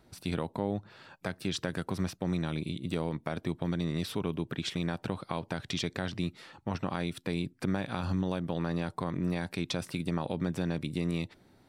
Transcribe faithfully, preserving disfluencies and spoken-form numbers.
z tých rokov. Taktiež, tak ako sme spomínali, ide o partiu pomerne nesúrodú, prišli na troch autách, čiže každý možno aj v tej tme a hmle bol na nejako, nejakej časti, kde mal obmedzené videnie.